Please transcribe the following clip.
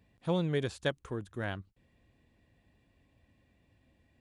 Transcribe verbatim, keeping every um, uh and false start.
Helen made a step towards Graham.